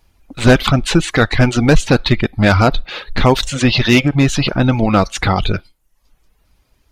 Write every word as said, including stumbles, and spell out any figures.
Seit Franziska kein Semesterticket mehr hat, kauft sie sich regelmäßig eine Monatskarte.